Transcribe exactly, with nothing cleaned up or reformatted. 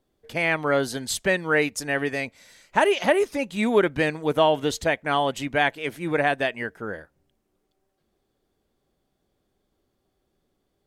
cameras and spin rates and everything. How do you, how do you think you would have been with all of this technology back if you would have had that in your career?